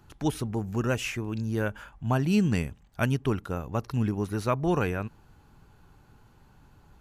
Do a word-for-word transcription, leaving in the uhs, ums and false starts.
способов выращивания малины, а не только воткнули возле забора и